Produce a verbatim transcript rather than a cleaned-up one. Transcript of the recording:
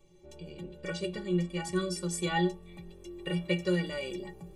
eh, proyectos de investigación social respecto de la E L A.